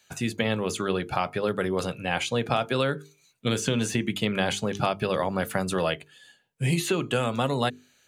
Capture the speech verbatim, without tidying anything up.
Matthews Band was really popular, but he wasn't nationally popular. And as soon as he became nationally popular, all my friends were like, he's so dumb. I don't like